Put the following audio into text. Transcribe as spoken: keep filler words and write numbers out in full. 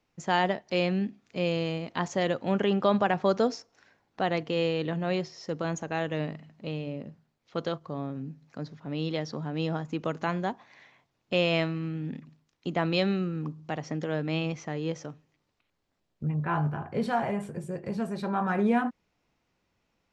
pensar en eh, hacer un rincón para fotos para que los novios se puedan sacar eh, fotos con, con su familia, sus amigos, así por tanda. Em, y también para centro de mesa y eso. Me encanta. Ella es, es- ella se llama María